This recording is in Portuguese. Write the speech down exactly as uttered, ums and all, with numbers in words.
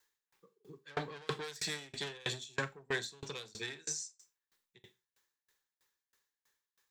é uma coisa que, que a gente já conversou outras vezes.